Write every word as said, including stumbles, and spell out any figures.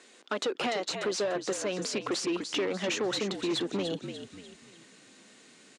I took care to preserve the same secrecy during her short interviews with me.